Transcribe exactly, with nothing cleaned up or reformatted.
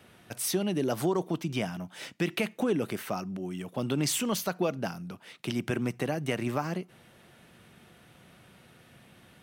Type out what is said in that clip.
del lavoro quotidiano, perché è quello che fa al buio, quando nessuno sta guardando, che gli permetterà di arrivare